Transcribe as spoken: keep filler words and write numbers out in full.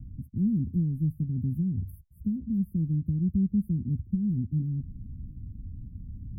and irresistible desserts. Start by saving thirty-three percent with Prime on all